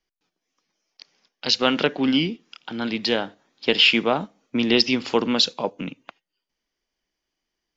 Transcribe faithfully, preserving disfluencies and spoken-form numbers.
Es van recollir, analitzar i arxivar milers d'informes ovni.